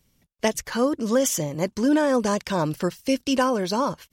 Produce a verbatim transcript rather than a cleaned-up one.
That's code LISTEN at Blue Nile dot com for fifty dollars off.